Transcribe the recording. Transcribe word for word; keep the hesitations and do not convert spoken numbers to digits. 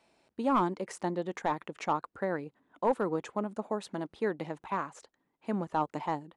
Beyond extended a tract of chalk prairie, over which one of the horsemen appeared to have passed, him without the head.